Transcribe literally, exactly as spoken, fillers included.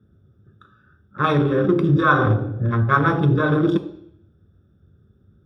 air, yaitu ginjal, ya, karena ginjal itu